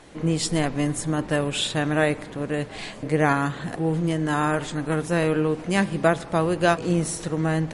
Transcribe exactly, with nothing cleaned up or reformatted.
Etnicznie, a więc Mateusz Szemraj, który gra głównie na różnego rodzaju lutniach, i Bart Pałyga instrument